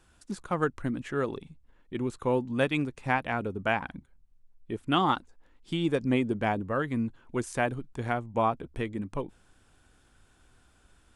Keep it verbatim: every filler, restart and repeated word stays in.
discovered prematurely. It was called letting the cat out of the bag. If not, he that made the bad bargain was said to have bought a pig in a poke.